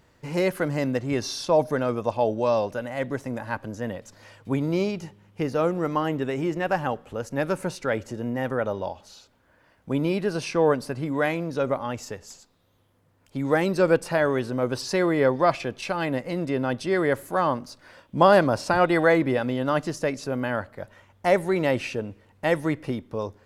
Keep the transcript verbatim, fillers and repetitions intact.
To hear from him that he is sovereign over the whole world and everything that happens in it, we need his own reminder that he is never helpless, never frustrated, and never at a loss. We need his assurance that he reigns over ISIS. He reigns over terrorism, over Syria, Russia, China, India, Nigeria, France, Myanmar, Saudi Arabia, and the United States of America. Every nation, every people,